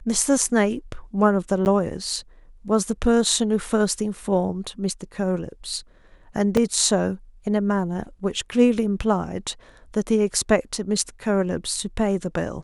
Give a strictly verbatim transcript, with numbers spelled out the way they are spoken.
Mister Snape, one of the lawyers, was the person who first informed Mister Coleps, and did so in a manner which clearly implied that he expected Mister Coleps to pay the bill.